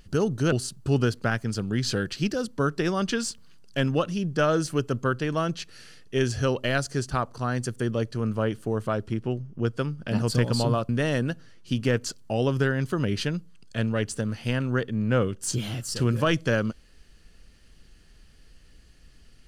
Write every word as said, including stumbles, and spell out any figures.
Bill Good will pull this back in some research. He does birthday lunches, and what he does with the birthday lunch is he'll ask his top clients if they'd like to invite four or five people with them, and That's he'll take awesome. them all out. And then he gets all of their information and writes them handwritten notes yeah, so to invite good. them.